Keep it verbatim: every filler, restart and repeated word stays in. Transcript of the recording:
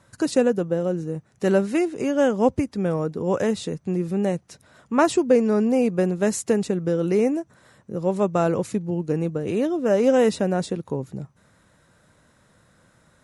קשה לדבר על זה. תל אביב עיר אירופית מאוד, רועשת, נבנית. משהו בינוני בין וסטן של ברלין, רוב הבעל אופי בורגני בעיר, והעיר הישנה של קובנה.